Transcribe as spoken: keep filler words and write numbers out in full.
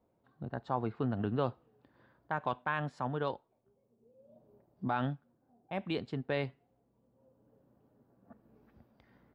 Người ta cho với phương thẳng đứng rồi. Ta có tang sáu mươi độ bằng F điện trên P.